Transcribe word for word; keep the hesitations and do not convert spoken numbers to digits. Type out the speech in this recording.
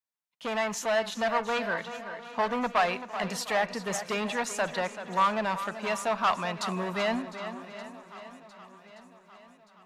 Canine Sledge never wavered, holding the bite, and distracted this dangerous subject long enough for P S O Houtman to move in,